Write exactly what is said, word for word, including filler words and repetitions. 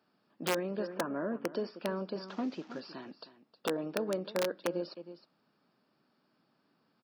During the summer, the discount is twenty percent. During the winter, it is